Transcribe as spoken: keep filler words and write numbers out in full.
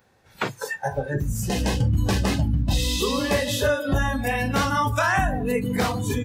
Tous les chemins mènent en enfer et quand tu